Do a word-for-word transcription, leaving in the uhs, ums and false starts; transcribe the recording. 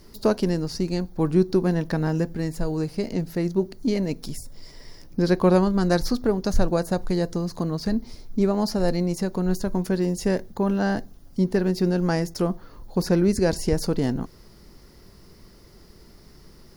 A quienes nos siguen por YouTube en el canal de Prensa U D G, en Facebook y en X. Les recordamos mandar sus preguntas al WhatsApp que ya todos conocen y vamos a dar inicio con nuestra conferencia con la intervención del maestro José Luis García Soriano.